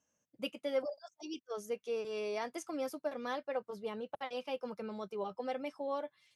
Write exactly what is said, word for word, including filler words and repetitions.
De que te devuelve los hábitos, de que antes comía supermal, pero, pues, vi a mi pareja y como que me motivó a comer mejor,